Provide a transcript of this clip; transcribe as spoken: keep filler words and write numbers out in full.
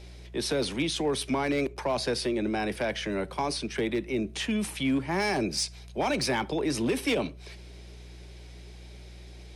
It says resource mining, processing, and manufacturing are concentrated in too few hands. One example is lithium.